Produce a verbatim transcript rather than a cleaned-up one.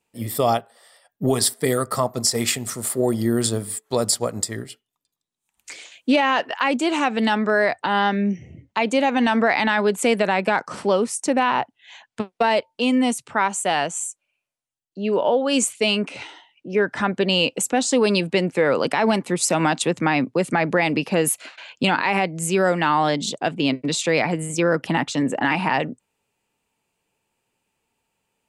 you thought was fair compensation for four years of blood, sweat, and tears? Yeah, I did have a number. Um, I did have a number, and I would say that I got close to that. But in this process, you always think your company, especially when you've been through, like I went through so much with my with my brand because, you know, I had zero knowledge of the industry. I had zero connections, and I had